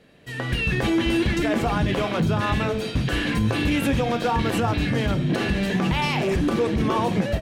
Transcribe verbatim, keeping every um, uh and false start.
Ich treffe eine junge Dame. Diese junge Dame sagt mir, ey, guten Morgen.